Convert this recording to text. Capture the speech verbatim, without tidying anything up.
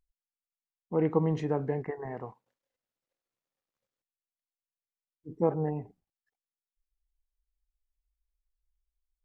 O ricominci dal bianco e nero? Ritorni...